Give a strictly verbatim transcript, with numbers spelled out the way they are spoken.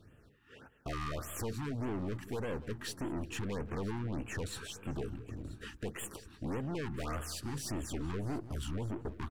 a seřadil některé texty určené pro volný čas studentů. Text jedné básně si znovu a znovu opakoval.